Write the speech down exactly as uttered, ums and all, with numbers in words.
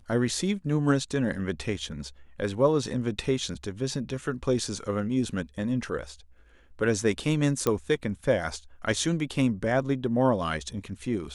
I received numerous dinner invitations, as well as invitations to visit different places of amusement and interest. But as they came in so thick and fast, I soon became badly demoralized and confused.